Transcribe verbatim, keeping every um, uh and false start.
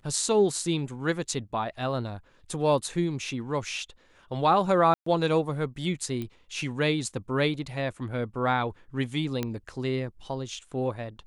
Her soul seemed riveted by Eleanor, towards whom she rushed, and while her eye wandered over her beauty, she raised the braided hair from her brow, revealing the clear, polished forehead.